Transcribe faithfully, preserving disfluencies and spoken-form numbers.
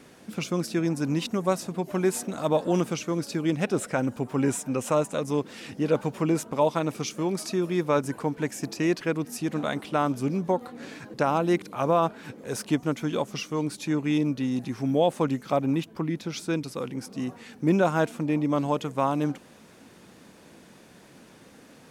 Verschwörungstheorien sind nicht nur was für Populisten, aber ohne Verschwörungstheorien hätte es keine Populisten. Das heißt also, jeder Populist braucht eine Verschwörungstheorie, weil sie Komplexität reduziert und einen klaren Sündenbock darlegt. Aber es gibt natürlich auch Verschwörungstheorien, die, die humorvoll, die gerade nicht politisch sind. Das ist allerdings die Minderheit von denen, die man heute wahrnimmt.